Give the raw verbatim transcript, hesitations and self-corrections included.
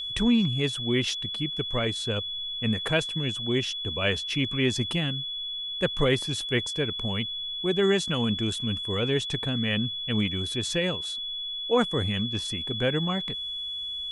Between his wish to keep the price up and the customer's wish to buy as cheaply as he can, the price is fixed at a point where there is no inducement for others to come in and reduce their sales, or for him to seek a better market.